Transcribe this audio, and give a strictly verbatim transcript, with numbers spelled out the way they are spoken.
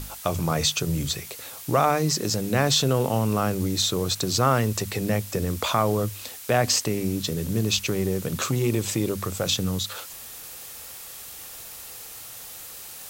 of Maestro Music. Rise is a national online resource designed to connect and empower backstage and administrative and creative theater professionals